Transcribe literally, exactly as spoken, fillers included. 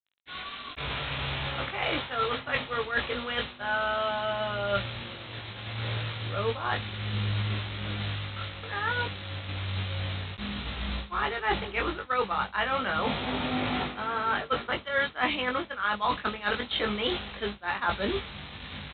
Okay, so it looks like we're working with uh, robot. Uh, why did I think it was a robot? I don't know. Uh, it looks like there's a hand with an eyeball coming out of a chimney, because that happens.